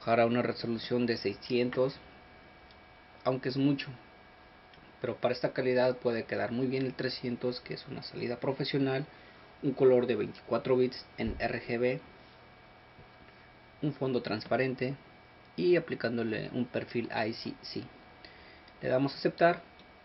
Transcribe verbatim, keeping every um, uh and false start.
Para una resolución de seiscientos, aunque es mucho, pero para esta calidad puede quedar muy bien el trescientos, que es una salida profesional, un color de veinticuatro bits en R G B, un fondo transparente y aplicándole un perfil I C C. Le damos a aceptar